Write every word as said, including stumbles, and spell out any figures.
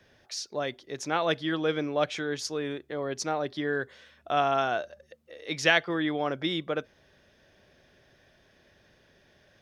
Like, it's not like you're living luxuriously, or it's not like you're uh, exactly where you want to be, but